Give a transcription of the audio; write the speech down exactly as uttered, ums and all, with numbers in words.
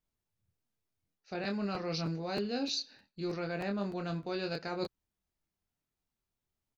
Farem un arròs amb guatlles i ho regarem amb una ampolla de cava.